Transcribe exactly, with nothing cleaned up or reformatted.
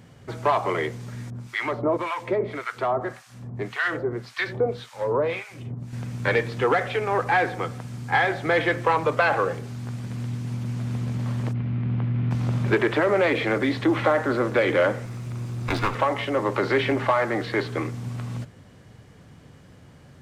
properly. We must know the location of the target in terms of its distance or range and its direction or azimuth as measured from the battery. The determination of these two factors of data is the function of a position-finding system.